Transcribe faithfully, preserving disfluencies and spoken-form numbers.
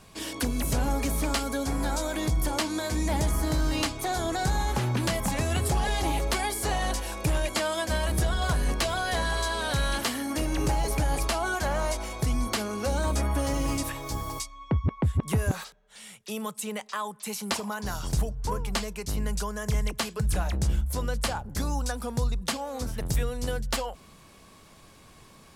꿈속에서도 너를 더 만날 수 있도록 내 to the twenty percent 그녀가 나를 더 할 거야. 우리 mismatch but I think I love you babe. Yeah 이모티네 아웃 대신 좀 많아 훅 그렇게 내게 지는 건 아니야 내 기분 탓 From the top good 난 과몰입 Jones 내 feeling 너 좀